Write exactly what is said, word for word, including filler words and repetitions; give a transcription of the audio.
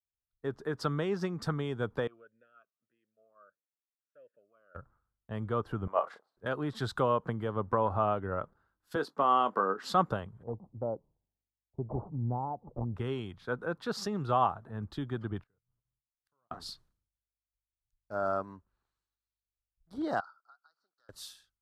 it's it's amazing to me that they would not be more self-aware and go through the motions. At least just go up and give a bro hug or a fist bump or something. But to just not engage, that, that just seems odd and too good to be true for us. Um, yeah, I think that's